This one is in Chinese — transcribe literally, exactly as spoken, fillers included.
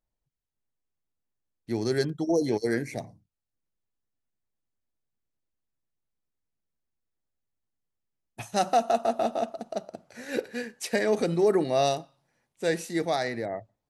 有的人多，有的人少。哈哈哈哈哈钱有很多种啊，再细化一点儿。